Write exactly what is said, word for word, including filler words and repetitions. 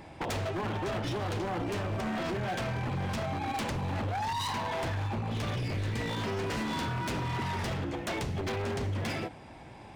Work, work, work, work, everybody, yeah.